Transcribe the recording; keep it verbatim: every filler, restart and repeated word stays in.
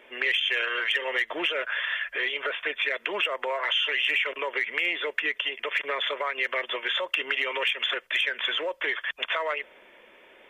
mieście w Zielonej Górze. Inwestycja duża, bo aż sześćdziesiąt nowych miejsc opieki, dofinansowanie bardzo wysokie, milion osiemset tysięcy złotych. Cała